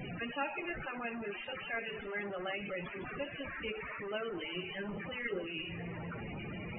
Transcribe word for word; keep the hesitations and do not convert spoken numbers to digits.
When talking to someone who's just started to learn the language, it's good to speak slowly and clearly.